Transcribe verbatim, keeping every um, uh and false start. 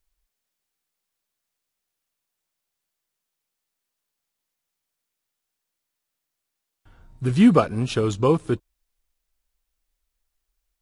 The View button shows both the